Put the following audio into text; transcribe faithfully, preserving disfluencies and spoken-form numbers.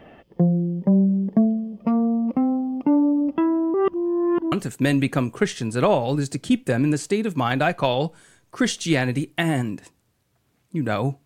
If men become Christians at all, is to keep them in the state of mind I call Christianity and. You know,